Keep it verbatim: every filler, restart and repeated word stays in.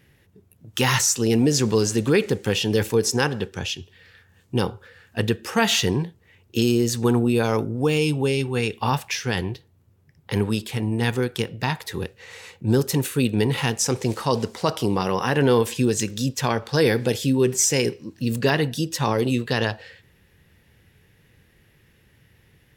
ghastly and miserable as the Great Depression, therefore it's not a depression. No, a depression is when we are way, way, way off trend and we can never get back to it. Milton Friedman had something called the plucking model. I don't know if he was a guitar player, but he would say, you've got a guitar and you've got a